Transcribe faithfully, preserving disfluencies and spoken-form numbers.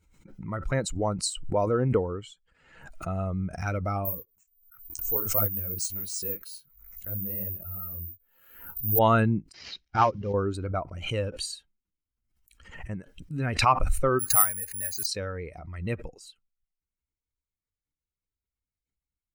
my plants once while they're indoors um, at about four to five nodes, and six. And then um, one outdoors at about my hips. And then I top a third time if necessary at my nipples.